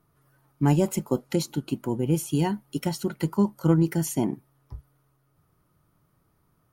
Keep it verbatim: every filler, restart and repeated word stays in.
Maiatzeko testu tipo berezia ikasturteko kronika zen.